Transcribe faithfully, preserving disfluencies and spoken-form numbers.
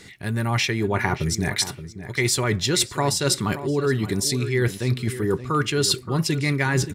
and then I'll show you what happens next. Okay, so I just processed my order. You can see here, thank you for your purchase. Once again, guys,